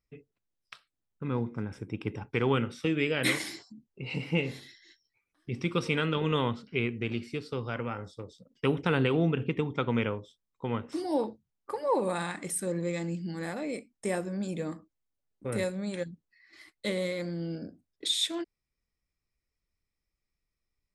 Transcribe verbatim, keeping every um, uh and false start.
No me gustan las etiquetas, pero bueno, soy vegano y estoy cocinando unos eh, deliciosos garbanzos. ¿Te gustan las legumbres? ¿Qué te gusta comer a vos? ¿Cómo es? ¿Cómo, cómo va eso del veganismo? La verdad que te admiro, te Bueno, admiro. Em, yo